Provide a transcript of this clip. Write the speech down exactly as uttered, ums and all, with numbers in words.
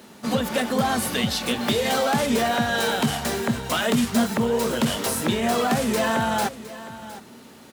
Любовь, как ласточка белая, парит над городом смелая.